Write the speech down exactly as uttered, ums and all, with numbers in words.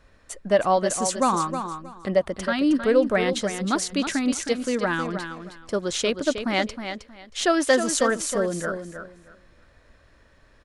that all this, that all is, this wrong, is wrong, and that the and tiny, that the brittle branches, branches must be trained stiffly round, round till the shape, till the shape of the plant, of the plant shows as a sort of cylinder. cylinder.